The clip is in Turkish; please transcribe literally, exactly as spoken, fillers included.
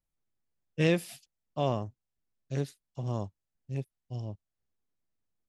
F A F A F A